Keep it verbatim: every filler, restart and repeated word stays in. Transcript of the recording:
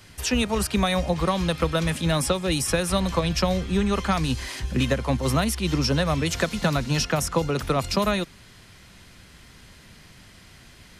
Mistrzynie Polski mają ogromne problemy finansowe i sezon kończą juniorkami. Liderką poznańskiej drużyny ma być kapitan Agnieszka Skobel, która wczoraj